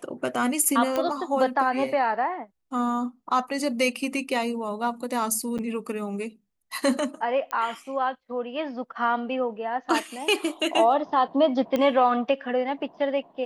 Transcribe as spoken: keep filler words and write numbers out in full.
तो पता नहीं आपको तो सिनेमा सिर्फ हॉल पे। बताने पे आ रहा है। हाँ, आपने जब देखी थी क्या ही हुआ होगा, आपको तो आंसू नहीं रुक रहे होंगे। अरे आंसू आप छोड़िए, जुकाम भी हो गया साथ में। और साथ में जितने रोंगटे खड़े हुए ना पिक्चर देख के,